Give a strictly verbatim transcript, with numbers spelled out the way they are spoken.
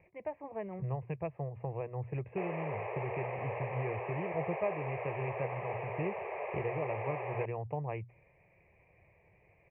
Ce n'est pas son vrai nom. Non, ce n'est pas son, son vrai nom. C'est le pseudonyme sous lequel il publie euh, ce livre. On ne peut pas donner sa véritable identité. Et d'ailleurs, la voix que vous allez entendre a été